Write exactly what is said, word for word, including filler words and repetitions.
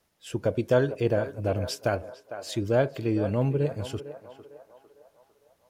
Su capital era Darmstadt, ciudad que le dio nombre en sus